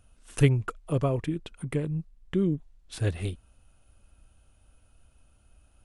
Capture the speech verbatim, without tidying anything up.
"Think about it again, do," said he.